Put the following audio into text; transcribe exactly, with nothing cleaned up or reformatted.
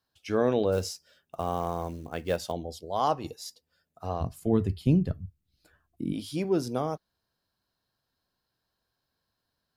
journalists, um, I guess almost lobbyists uh, for the kingdom. He was not